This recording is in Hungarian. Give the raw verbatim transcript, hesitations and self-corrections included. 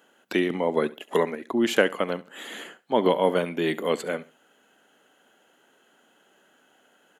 téma, vagy valamelyik újság, hanem maga a vendég az M.